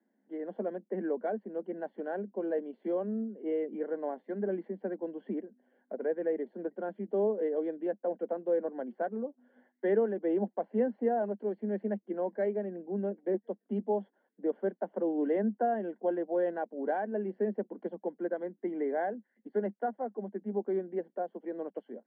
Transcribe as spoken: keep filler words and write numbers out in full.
que no solamente es local, sino que es nacional, con la emisión eh, y renovación de la licencia de conducir a través de la Dirección del Tránsito. Eh, hoy en día estamos tratando de normalizarlo, pero le pedimos paciencia a nuestros vecinos y vecinas que no caigan en ninguno de estos tipos de oferta fraudulenta en el cual le pueden apurar las licencias, porque eso es completamente ilegal y son estafas como este tipo que hoy en día se está sufriendo en nuestra ciudad.